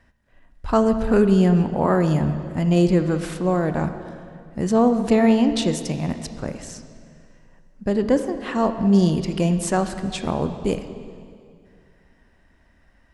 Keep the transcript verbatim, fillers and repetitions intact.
Polypodium aureum, a native of Florida, is all very interesting in its place, but it doesn't help me to gain self-control a bit.